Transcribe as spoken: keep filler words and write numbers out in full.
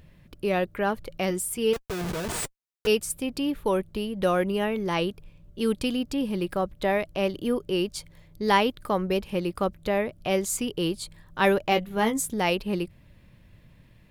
aircraft LCA কুৰ্ভছ এইচটিটি forty Dornier light utility helicopter LUH light combat helicopter LCH আৰু advanced light helicopter